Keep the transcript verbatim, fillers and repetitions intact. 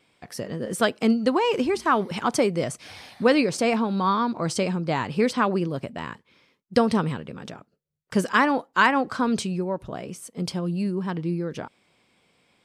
It's like, and the way, here's how, I'll tell you this, whether you're a stay-at-home mom or a stay-at-home dad, here's how we look at that. Don't tell me how to do my job. Because I don't, I don't come to your place and tell you how to do your job.